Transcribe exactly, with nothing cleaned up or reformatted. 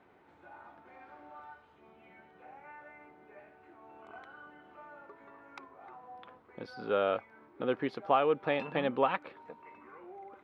I've been watching you, that ain't that cool. I'm your buckaroo. I wanna be. This is uh, another piece of plywood paint, painted black.